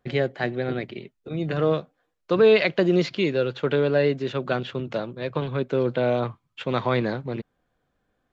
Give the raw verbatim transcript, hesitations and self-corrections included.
কি আর থাকবে না নাকি? তুমি ধরো, তবে একটা জিনিস কি, ধরো ছোটবেলায় যেসব গান শুনতাম এখন হয়তো ওটা শোনা হয় না মানে।